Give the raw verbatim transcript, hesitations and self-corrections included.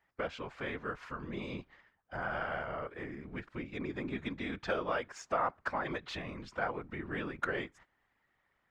special favor for me. Uh, if we anything you can do to like stop climate change, that would be really great.